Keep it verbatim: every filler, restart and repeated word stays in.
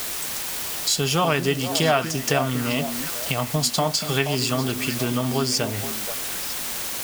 Ce genre est délicat à déterminer et en constante révision depuis de nombreuses années.